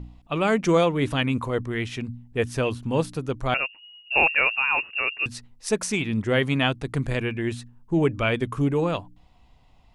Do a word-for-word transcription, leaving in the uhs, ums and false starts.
A large oil refining corporation that sells most of the product succeed in driving out the competitors who would buy the crude oil.